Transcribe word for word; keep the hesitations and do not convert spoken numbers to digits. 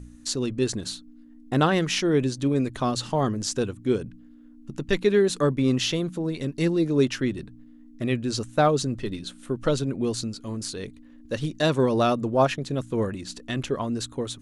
Silly business. And I am sure it is doing the cause harm instead of good. But the picketers are being shamefully and illegally treated, and it is a thousand pities, for President Wilson's own sake, that he ever allowed the Washington authorities to enter on this course of